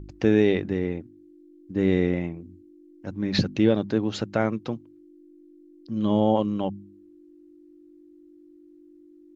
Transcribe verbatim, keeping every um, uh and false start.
de, de, de administrativa no te gusta tanto, no, no